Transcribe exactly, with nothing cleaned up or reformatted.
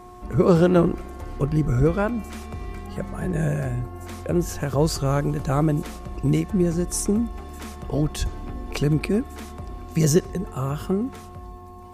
Hörerinnen und liebe Hörer, ich habe eine ganz herausragende Dame neben mir sitzen, Ruth Klimke. Wir sind in Aachen